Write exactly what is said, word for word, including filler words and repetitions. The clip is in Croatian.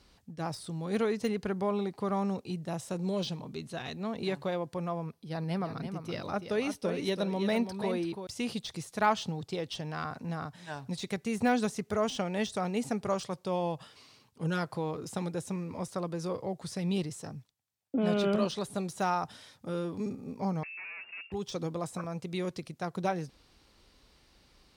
da su moji roditelji prebolili koronu i da sad možemo biti zajedno, iako evo po novom ja nemam ja antitijela. To je isto, to je isto jedan, jedan moment, moment koji, koji psihički strašno utječe na, na znači kad ti znaš da si prošao nešto, a nisam prošla to onako, samo da sam ostala bez okusa i mirisa. Znači mm. prošla sam sa uh, ono, pluća, dobila sam antibiotik i tako dalje.